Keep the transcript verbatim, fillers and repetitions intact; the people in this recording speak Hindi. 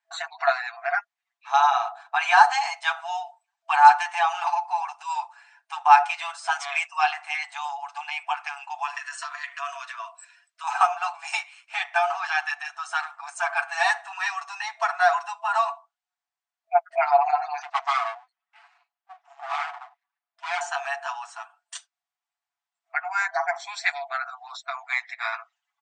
से हमको पढ़ाते थे है ना। हाँ, और याद है जब वो पढ़ाते थे हम लोगों को उर्दू, तो बाकी जो संस्कृत वाले थे जो उर्दू नहीं पढ़ते उनको बोलते थे सब हेड डाउन हो जाओ, तो हम लोग भी हेड डाउन हो जाते थे। तो सर गुस्सा करते हैं तुम्हें उर्दू नहीं पढ़ना है, उर्दू पढ़ो। क्या समय था वो सब। बट वो एक अफसोस है वो वो उसका हो गया इंतकाल।